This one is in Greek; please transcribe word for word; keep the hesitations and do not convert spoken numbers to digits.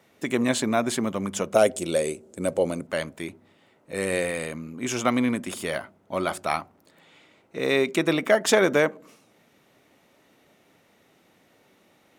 Και μια συνάντηση με το Μητσοτάκη, λέει, την επόμενη Πέμπτη. Ε, ίσως να μην είναι τυχαία όλα αυτά. Ε, και τελικά, ξέρετε,